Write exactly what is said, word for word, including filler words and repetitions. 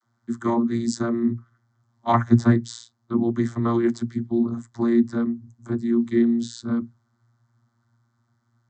you've got these um, archetypes that will be familiar to people who have played um, video games. Uh,